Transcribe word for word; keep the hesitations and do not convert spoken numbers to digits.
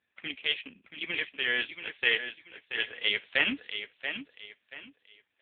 communication, even if there's even if there's even if there's a offense, a offense, a offense, a offense.